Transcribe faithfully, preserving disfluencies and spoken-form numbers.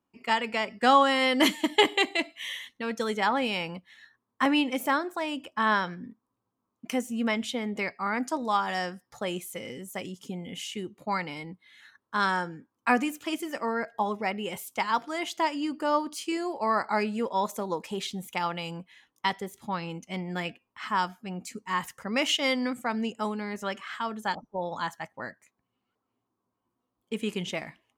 gotta get going. No dilly-dallying. I mean, it sounds like, um, because you mentioned there aren't a lot of places that you can shoot porn in. Um, are these places are already established that you go to, or are you also location scouting at this point and like having to ask permission from the owners? Like, how does that whole aspect work? If you can share.